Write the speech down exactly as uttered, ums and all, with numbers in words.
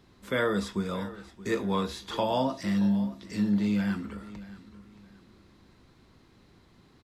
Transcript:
Ferris wheel. It was tall and in diameter.